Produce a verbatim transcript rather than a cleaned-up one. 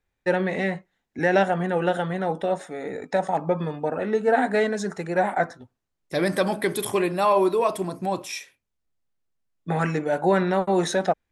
رامي ايه، لا لغم هنا ولغم هنا، وتقف تقف على الباب من بره، اللي جراح جاي نازل تجراح قتله. طب انت ممكن تدخل النووي دوت وما تموتش. ما هو اللي بقى جوه النووي يسيطر